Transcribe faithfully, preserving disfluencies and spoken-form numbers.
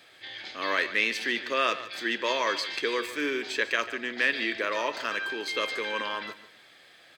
All right, Main Street Pub, three bars, killer food. Check out their new menu. Got all kind of cool stuff going on.